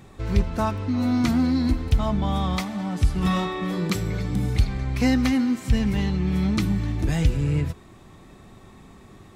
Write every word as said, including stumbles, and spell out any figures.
විතක් අමාසුවක් කෙමෙන් සෙමෙන් වැහි